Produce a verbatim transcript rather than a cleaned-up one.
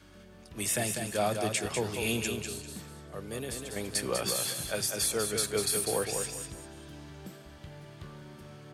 We thank you, God, that your holy angels are ministering to us as the service goes forth.